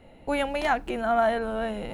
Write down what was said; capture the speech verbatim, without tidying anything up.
กูยังไม่อยากกินอะไรเลย